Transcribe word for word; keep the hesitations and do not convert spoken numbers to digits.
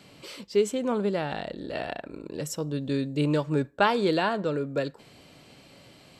J'ai essayé d'enlever la la, mmh, la sorte de de d'énorme paille là, dans le balcon